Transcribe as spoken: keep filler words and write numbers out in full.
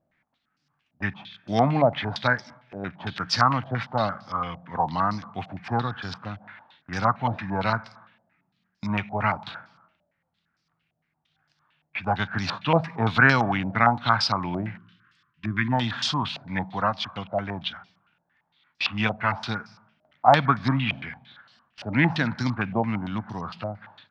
Deci, omul acesta, cetățeanul acesta roman, ofițerul acesta, era considerat necurat. Și dacă Hristos, evreul, intra în casa lui, devenea Iisus necurat și călca legea. Și el, ca să aibă grijă, să nu-i se întâmple Domnului lucrul ăsta,